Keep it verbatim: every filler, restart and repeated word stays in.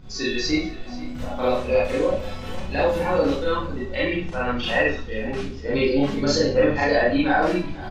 سيرفيسين خلاص كده حلوه. لو في حاجه اضافيه ممكن تتعمل فانا مش عارف يعني ممكن مثلا يتعمل حاجه قديمه قوي